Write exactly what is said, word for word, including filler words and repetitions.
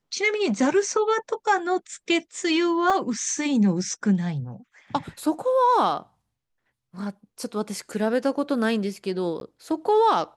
ちなみに、ざるそばとかのつけつゆは薄いの、薄くないの？あ、そこは、まあ、ちょっと私比べたことないんですけど、そこは